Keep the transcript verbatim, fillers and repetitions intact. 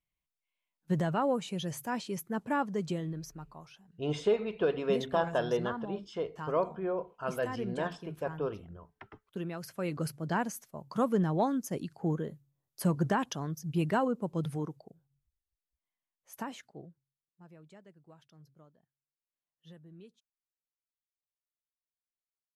Wydawało się, że Staś jest naprawdę dzielnym smakoszem. In seguito è diventata allenatrice proprio alla ginnastica Torino, który miał swoje gospodarstwo, krowy na łące i kury, co gdacząc biegały po podwórku. Staśku, mawiał dziadek, głaszcząc brodę, żeby mieć